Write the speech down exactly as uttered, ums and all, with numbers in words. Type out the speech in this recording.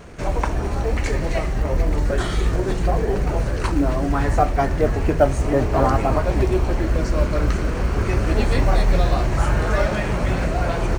Não, uma ressapicada que é porque tava lá, tava. Eu pedi pra aquele pessoal aparecer. Ele veio aquela lá.